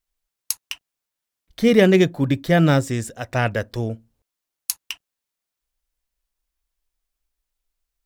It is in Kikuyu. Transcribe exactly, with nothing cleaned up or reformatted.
Kĩrĩa nĩ gĩkundi kĩa nurses atandatũ.